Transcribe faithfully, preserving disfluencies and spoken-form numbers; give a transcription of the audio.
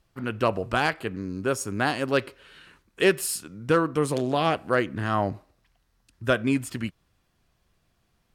having to double back and this and that. And like, it's there. There's a lot right now that needs to be